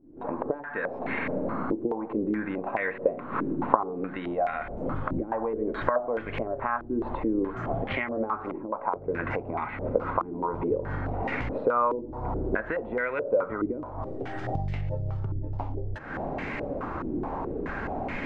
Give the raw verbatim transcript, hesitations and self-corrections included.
and practice before we can do the entire thing. From the uh, guy waving a sparkler as the camera passes to the camera mounting a helicopter and then taking off for the final reveal. So that's it, Jared Liftoff. Here we go.